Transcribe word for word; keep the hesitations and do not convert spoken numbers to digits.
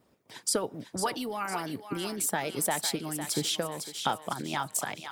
So what you are on the inside is actually going to show up on the outside.